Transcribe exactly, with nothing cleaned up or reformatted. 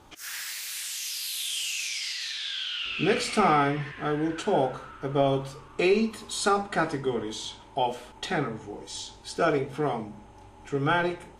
Next time I will talk about eight subcategories of tenor voice, starting from dramatic,